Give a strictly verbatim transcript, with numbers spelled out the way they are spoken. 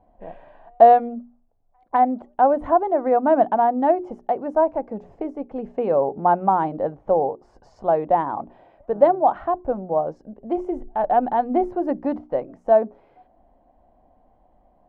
Yeah. Um, and I was having a real moment, and I noticed it was like I could physically feel my mind and thoughts slow down. But then what happened was, this is, um, and this was a good thing. So